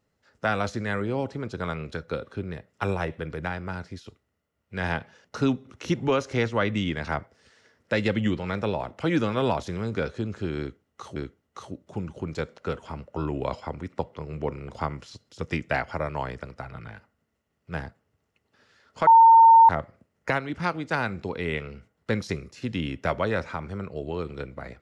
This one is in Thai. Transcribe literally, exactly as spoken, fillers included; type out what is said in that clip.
แต่ละ scenario ที่มันจะกำลังจะเกิดขึ้นเนี่ยอะไรเป็นไปได้มากที่สุดนะฮะคือคิด worst case ไว้ดีนะครับแต่อย่าไปอยู่ตรงนั้นตลอดเพราะอยู่ตรงนั้นตลอดสิ่งที่มันเกิดขึ้นคือคือคุณคุณจะเกิดความกลัวความวิตกกังวลความสติแตกพารานอยต่างๆนานานะข้อครับการวิพากษ์วิจารณ์ตัวเองเป็นสิ่งที่ดีแต่ว่าอย่าทำให้มันโอเวอร์เกินไป